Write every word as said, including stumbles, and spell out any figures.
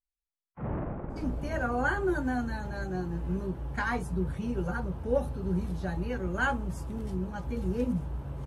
inteira lá na, na, na, na, na, no cais do Rio, lá no Porto do Rio de Janeiro, lá num, num ateliê